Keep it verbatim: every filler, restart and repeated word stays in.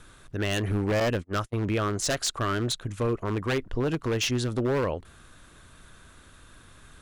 The man who read of nothing beyond sex crimes could vote on the great political issues of the world.